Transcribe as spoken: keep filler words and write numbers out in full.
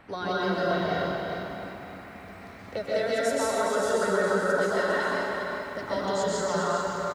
line and going down. If there's a spot where it's like that, then I'll just drop